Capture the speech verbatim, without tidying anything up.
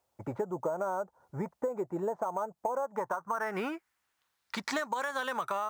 तिच्या दुकानांत विकतें घेतिल्लें सामान परत घेतात मरे न्ही? कितलें बरें जालें म्हाका.